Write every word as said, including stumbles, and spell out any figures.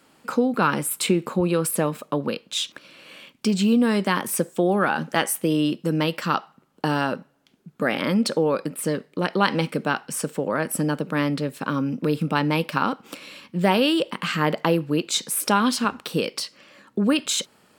Cool, guys, to call yourself a witch. Did you know that Sephora, that's the, the makeup uh, brand, or it's a like, like Mecca, but Sephora, it's another brand of um, where you can buy makeup. They had a witch startup kit, which